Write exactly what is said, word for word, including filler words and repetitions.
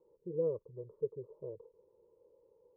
He laughed and then shook his head.